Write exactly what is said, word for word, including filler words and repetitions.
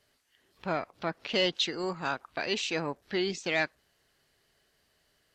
pa pa keću uhak pa išjehu prizrak